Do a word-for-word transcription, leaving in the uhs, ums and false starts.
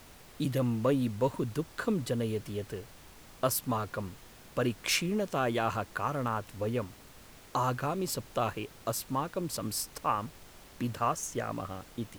इदं मयि बहु दुःखं जनयति यत् अस्माकं परिक्षीणतायाः कारणात् वयं आगामिसप्ताहे अस्माकं संस्थां पिधास्यामः इति।